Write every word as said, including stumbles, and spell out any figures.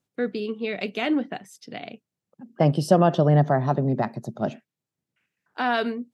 for being here again with us today. Thank you so much, Alina, for having me back. It's a pleasure. Um,